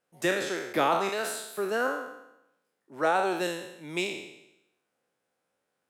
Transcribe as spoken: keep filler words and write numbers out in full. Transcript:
demonstrate godliness for them rather than me.